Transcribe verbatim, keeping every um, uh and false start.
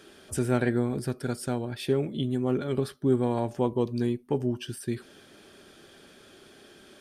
Cezarego zatracała się i niemal rozpływała w łagodnej, powłóczystej